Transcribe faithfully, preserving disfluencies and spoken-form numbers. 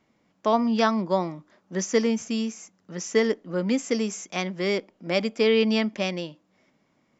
Tom Yam Goong Vermicelli and Mediterranean Penne